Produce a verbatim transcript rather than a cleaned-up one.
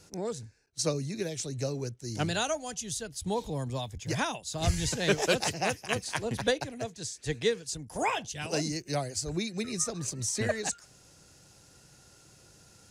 It wasn't. So you could actually go with the... I mean, I don't want you to set smoke alarms off at your yeah. house. I'm just saying, let's, let's, let's, let's bake it enough to, to give it some crunch, Alan. All right, so we, we need something, some serious